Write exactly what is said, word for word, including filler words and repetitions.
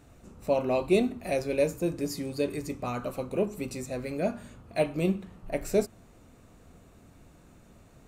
for login, as well as the, this user is a part of a group which is having a admin access.